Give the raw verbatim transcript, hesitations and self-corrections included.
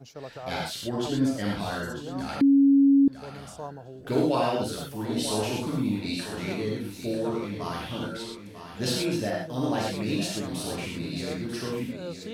Sportsman's Empire dot com. Go Wild is a free social community created for and by hunters. This means that, unlike mainstream social media, your trophy